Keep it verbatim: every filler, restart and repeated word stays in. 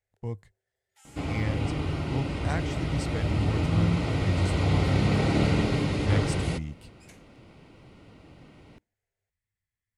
book, and we'll actually be spending more time on Pages one next week.